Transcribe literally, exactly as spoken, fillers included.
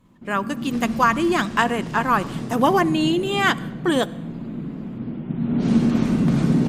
เราก็กินแตงกวาได้อย่างอร่อยอร่อยแต่ว่าวันนี้เนี่ยเปลือก